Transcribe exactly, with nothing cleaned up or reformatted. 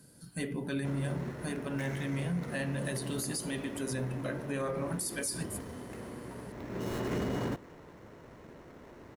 Hypokalemia, hypernatremia, and acidosis may be present, but they are not specific.